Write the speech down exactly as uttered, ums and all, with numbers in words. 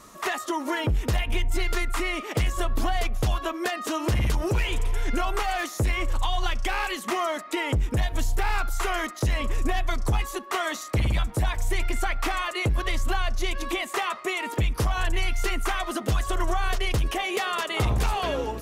Festering negativity is a plague for the mentally weak. No mercy, all I got is working. Never stop searching, never quench the thirsty. I'm toxic and psychotic, with this logic you can't stop it. It's been chronic since I was a boy, so neurotic and chaotic.